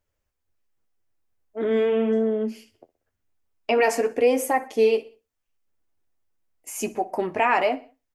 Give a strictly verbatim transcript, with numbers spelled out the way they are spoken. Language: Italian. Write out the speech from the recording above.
Mm, è una sorpresa che si può comprare?